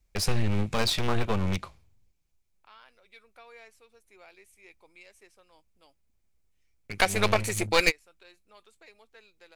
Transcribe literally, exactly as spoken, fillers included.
Esa es en un precio más económico. Ah, no, yo nunca voy a esos festivales y de comidas y eso no, no. Casi no Mm, participo en eso. Entonces, nosotros pedimos del- de,